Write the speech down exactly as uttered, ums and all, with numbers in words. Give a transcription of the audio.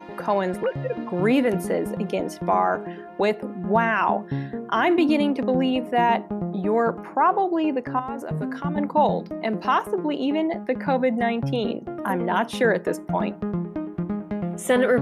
Cohen's grievances against Barr with, "Wow, I'm beginning to believe that you're probably the cause of the common cold and possibly even the COVID nineteen. I'm not sure at this point." Senate